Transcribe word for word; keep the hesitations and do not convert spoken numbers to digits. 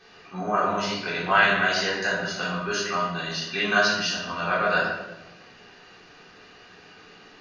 Moemuusika maailma esietendus toimub just Londonis, linnas, mis on mulle väga tähtis.